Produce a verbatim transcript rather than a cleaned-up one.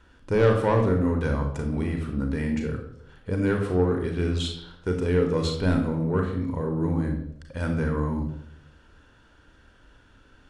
They are farther, no doubt, than we from the danger, and therefore it is that they are thus bent on working our ruin and their own.